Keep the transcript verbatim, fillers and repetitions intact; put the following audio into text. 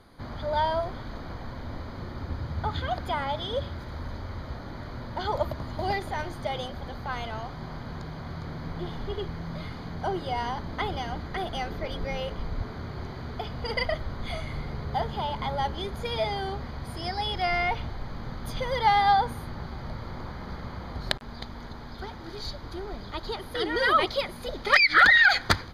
Hello? Oh, hi, Daddy. Oh, of course I'm studying for the final. Oh, yeah, I know. I am pretty great. Okay, I love you too. See you later. Toodles. What? What is she doing? I can't see. Move. Know. I can't see.